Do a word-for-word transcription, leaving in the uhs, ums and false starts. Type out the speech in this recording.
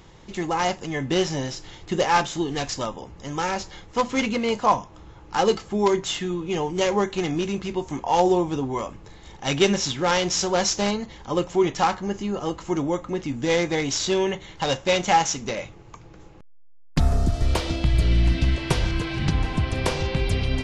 your life and your business to the absolute next level. And last, feel free to give me a call. I look forward to, you know, networking and meeting people from all over the world. Again, this is Ryan Celestine. I look forward to talking with you. I look forward to working with you very, very soon. Have a fantastic day.